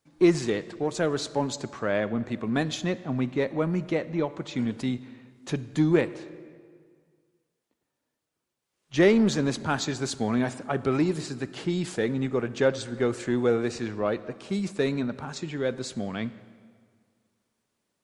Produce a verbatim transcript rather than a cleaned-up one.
is it? What's our response to prayer when people mention it and we get when we get the opportunity to do it? James, in this passage this morning, I, th- I believe this is the key thing, and you've got to judge as we go through whether this is right. The key thing in the passage you read this morning